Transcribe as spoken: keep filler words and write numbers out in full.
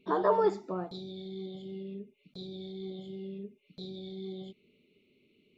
Надо домой спать.